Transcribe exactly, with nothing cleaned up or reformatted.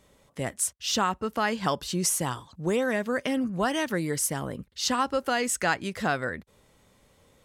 fits. Shopify helps you sell. Wherever and whatever you're selling, Shopify's got you covered.